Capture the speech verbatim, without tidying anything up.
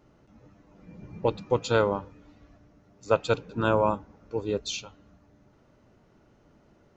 "Odpoczęła, zaczerpnęła powietrza."